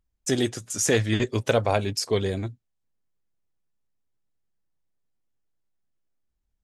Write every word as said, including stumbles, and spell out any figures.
Facilita o servi- o trabalho de escolher, né?